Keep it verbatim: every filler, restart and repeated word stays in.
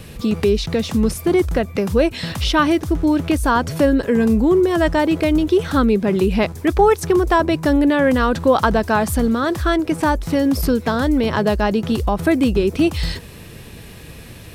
की पेशकश मुस्तरद करते हुए शाहिद कपूर के साथ फिल्म रंगून में अदाकारी करने की हामी भर ली है। रिपोर्ट्स के मुताबिक कंगना रनौत को अदाकार सलमान खान के साथ फिल्म सुल्तान में अदाकारी की ऑफर दी गई थी।